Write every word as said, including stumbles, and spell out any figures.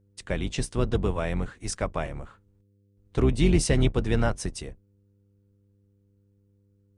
количество добываемых ископаемых. Трудились они по двенадцати